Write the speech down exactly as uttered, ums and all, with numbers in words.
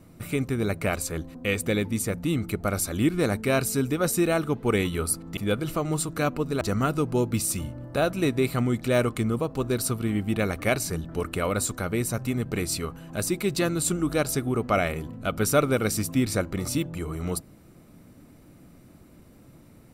gente de la cárcel. Este le dice a Tim que para salir de la cárcel debe hacer algo por ellos, identidad del famoso capo de la llamado Bobby C. Tad le deja muy claro que no va a poder sobrevivir a la cárcel porque ahora su cabeza tiene precio, así que ya no es un lugar seguro para él. A pesar de resistirse al principio y mostrar